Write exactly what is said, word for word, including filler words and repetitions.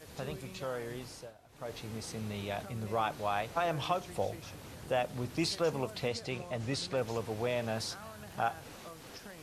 I think Victoria is uh, approaching this in the, uh, in the right way. I am hopeful that with this level of testing and this level of awareness, uh,